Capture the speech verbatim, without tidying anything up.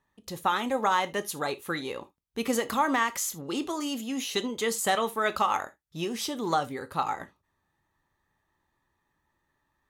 to find a ride that's right for you. Because at CarMax, we believe you shouldn't just settle for a car. You should love your car.